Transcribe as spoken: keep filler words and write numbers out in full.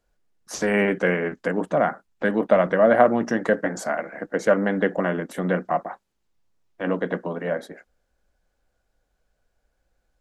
Sí, te, te gustará, te gustará, te va a dejar mucho en qué pensar, especialmente con la elección del Papa, es lo que te podría decir.